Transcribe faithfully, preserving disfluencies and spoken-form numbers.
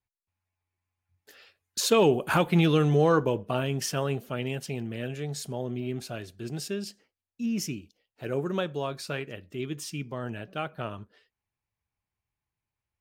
So, how can you learn more about buying, selling, financing, and managing small and medium sized businesses? Easy. Head over to my blog site at david c barnett dot com